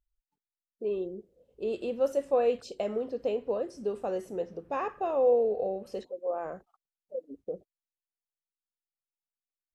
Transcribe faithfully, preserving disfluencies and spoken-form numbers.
Sim. E, e você foi t- é muito tempo antes do falecimento do Papa ou, ou você chegou a...